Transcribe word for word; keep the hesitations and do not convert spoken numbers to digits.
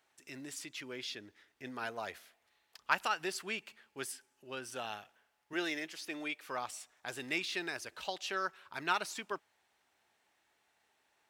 in this situation in my life. I thought this week was was uh, really an interesting week for us as a nation, as a culture. I'm not a super